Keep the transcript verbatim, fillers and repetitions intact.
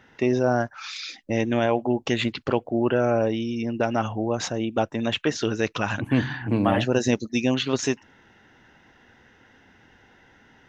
certeza é, não é algo que a gente procura ir andar na rua, sair batendo nas pessoas, é claro. Mas, Né? por exemplo, digamos que você